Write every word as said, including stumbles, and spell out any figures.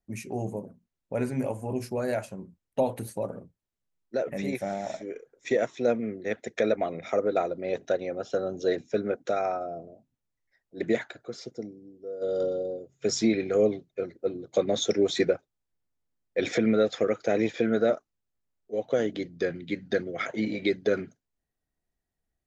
مش اوفر، ولازم يأفوروا شويه عشان تقعد تتفرج. لا، يعني في ف في في افلام اللي هي بتتكلم عن الحرب العالميه التانية، مثلا زي الفيلم بتاع اللي بيحكي قصه الفسيل اللي هو ال- ال- القناص الروسي ده. الفيلم ده اتفرجت عليه، الفيلم ده واقعي جدا جدا وحقيقي جدا.